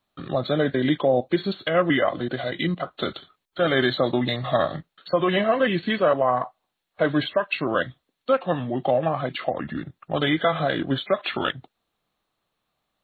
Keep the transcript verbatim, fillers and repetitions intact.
或者你哋呢個 business area 你哋係 impacted， 即係你哋受到影響。受到影響嘅意思就係話係 restructuring， 即係佢唔會講話係裁員，我哋依家係 restructuring。